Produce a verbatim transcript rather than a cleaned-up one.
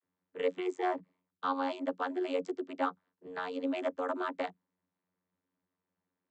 Referee sir, அவன் இந்த பந்துல எச்சு துப்பிட்டான். நான் இனிமே இதை தொட மாட்டேன்.